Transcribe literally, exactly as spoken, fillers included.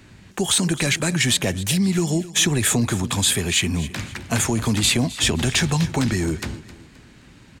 pour cent de cashback jusqu'à dix mille euros sur les fonds que vous transférez chez nous. Infos et conditions sur deutsche bank point b e.